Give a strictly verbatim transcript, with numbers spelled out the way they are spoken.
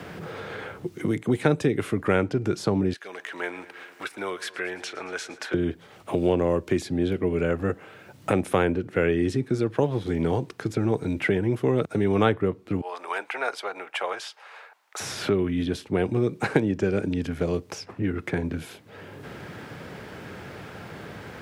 we we can't take it for granted that somebody's going to come in with no experience and listen to a one-hour piece of music or whatever and find it very easy, because they're probably not, because they're not in training for it. I mean, when I grew up, there was no internet, so I had no choice. So you just went with it and you did it and you developed your kind of